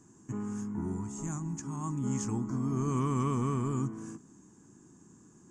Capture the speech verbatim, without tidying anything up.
我想唱一首歌。